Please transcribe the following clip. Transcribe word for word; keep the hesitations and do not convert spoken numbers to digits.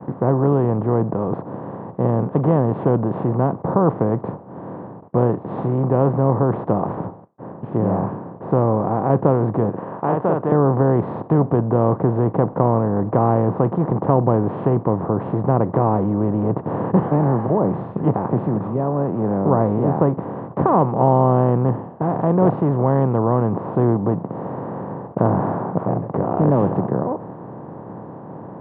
I really enjoyed those. And again, it showed that she's not perfect, but she does know her stuff. You know? So I, I thought it was good. I thought they were very stupid, though, because they kept calling her a guy. It's like, you can tell by the shape of her, she's not a guy, you idiot. And her voice. Yeah. Because she was yelling, you know. Right. Yeah. It's like, come on. I, I know she's wearing the Ronin suit, but... Uh, oh, God. You know it's a girl.